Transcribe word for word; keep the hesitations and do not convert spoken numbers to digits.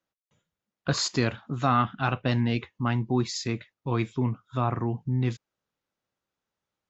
Ystyr dda arbennig mae'n bwysig oedd nhw'n farw nifer.